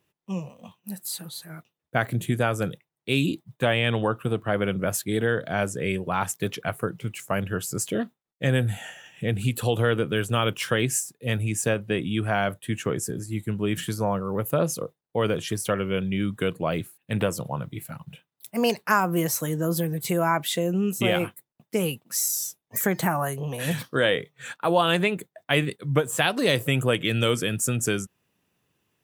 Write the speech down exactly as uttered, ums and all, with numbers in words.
Oh, that's so sad. Back in two thousand eight, Diane worked with a private investigator as a last-ditch effort to find her sister. And in, and he told her that there's not a trace. And he said that you have two choices. You can believe she's no longer with us, or, or that she started a new good life and doesn't want to be found. I mean, obviously, those are the two options. Like, yeah. Thanks for telling me. Right. Well, and I think, I, but sadly, I think like in those instances,